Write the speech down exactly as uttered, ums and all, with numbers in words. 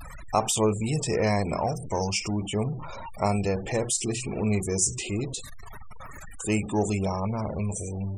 absolvierte er ein Aufbaustudium an der Päpstlichen Universität Gregoriana in Rom.